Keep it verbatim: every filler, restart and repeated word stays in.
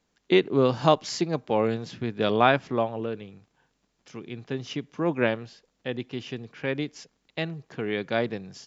It will help Singaporeans with their lifelong learning through internship programmes, education credits and career guidance.